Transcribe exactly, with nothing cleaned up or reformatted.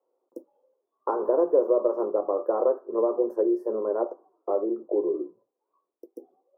Encara que es va presentar pel càrrec, no va aconseguir ser nomenat edil curul.